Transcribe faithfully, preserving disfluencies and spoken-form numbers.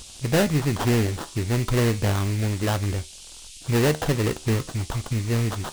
The bird was azure, with one clear down and one lavender, and a red coverlet built from pumpkin roses.